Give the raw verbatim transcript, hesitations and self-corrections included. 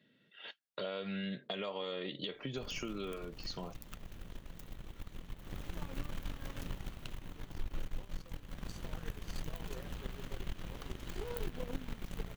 Euh, alors, il euh, y a plusieurs choses euh, qui sont là.